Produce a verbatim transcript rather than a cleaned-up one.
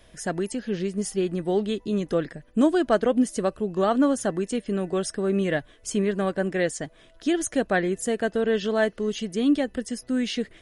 событиях из жизни Средней Волги и не только. Новые подробности вокруг главного события финно-угорского мира – Всемирного конгресса. Кировская полиция, которая желает получить деньги от протестующих,